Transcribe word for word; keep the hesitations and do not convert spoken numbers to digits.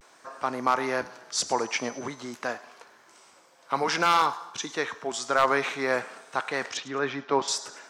Panny Marie společně uvidíte. A možná při těch pozdravech je také příležitost